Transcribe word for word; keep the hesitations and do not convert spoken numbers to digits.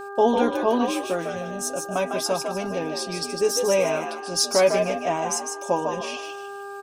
Older Polish versions of Microsoft Windows used this layout, describing it as Polish.